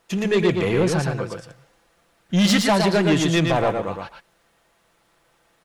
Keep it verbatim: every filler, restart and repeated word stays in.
주님에게 매여 사는 거죠. 이십사 시간 예수님 바라보라.